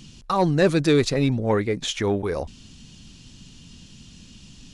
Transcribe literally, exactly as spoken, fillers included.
I'll never do it anymore against your will.